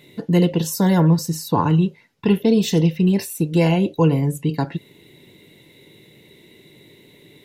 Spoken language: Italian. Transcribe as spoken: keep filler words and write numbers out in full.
delle persone omosessuali preferisce definirsi gay o lesbica piuttosto